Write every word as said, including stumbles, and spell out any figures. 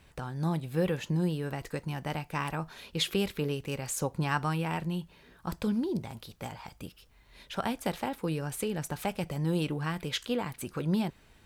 nagy vörös női övet kötni a derekára, és férfi létére szoknyában járni, attól mindenki telhetik. S ha egyszer felfújja a szél azt a fekete női ruhát, és kilátszik, hogy milyen